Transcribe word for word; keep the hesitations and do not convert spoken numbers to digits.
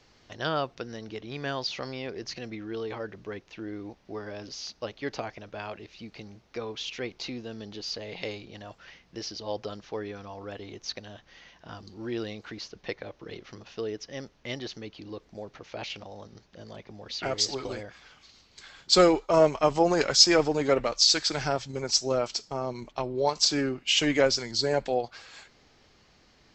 sign up and then get emails from you, it's going to be really hard to break through. Whereas like you're talking about, if you can go straight to them and just say, hey, you know, this is all done for you and already, it's going to um, really increase the pickup rate from affiliates and, and just make you look more professional and, and like a more serious Absolutely. player. So um, I've only, I see I've only got about six and a half minutes left. Um, I want to show you guys an example.